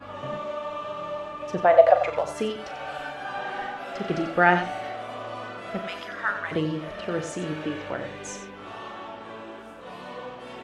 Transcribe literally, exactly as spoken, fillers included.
So find a comfortable seat, take a deep breath, and make your heart ready to receive these words.